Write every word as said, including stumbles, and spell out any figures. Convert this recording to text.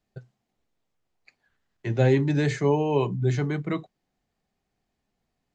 E daí me deixou, me deixou meio preocupado.